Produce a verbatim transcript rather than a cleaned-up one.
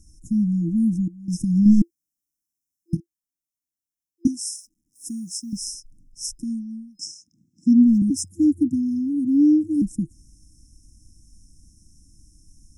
faces, scales, and this crocodile and all that.